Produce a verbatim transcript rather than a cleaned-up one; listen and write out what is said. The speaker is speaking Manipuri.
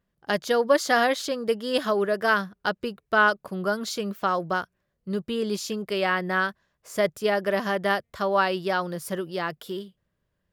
ꯑꯆꯧꯕ ꯁꯍꯔꯁꯤꯡꯗꯒꯤ ꯍꯧꯔꯒ ꯑꯄꯤꯛꯄ ꯈꯨꯡꯒꯪꯁꯤꯡ ꯐꯥꯎꯕ ꯅꯨꯄꯤ ꯂꯤꯁꯤꯡ ꯀꯌꯥꯅ ꯁꯇ꯭ꯌꯒ꯭ꯔꯍꯗ ꯊꯋꯥꯏ ꯌꯥꯎꯅ ꯁꯔꯨꯛ ꯌꯥꯈꯤ꯫